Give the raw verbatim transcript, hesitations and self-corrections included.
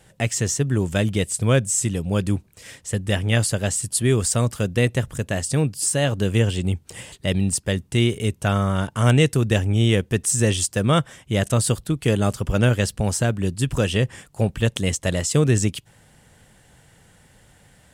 accessible aux Valgatinois d'ici le mois d'août. Cette dernière sera située au centre d'interprétation du Cerf de Virginie. La municipalité est en, en est aux derniers petits ajustements et attend surtout que l'entrepreneur responsable du projet complète l'installation des équipements.